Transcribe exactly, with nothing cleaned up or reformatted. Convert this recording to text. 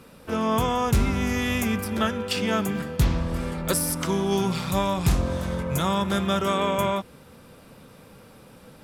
دانید من کیم از کوه ها نام مرا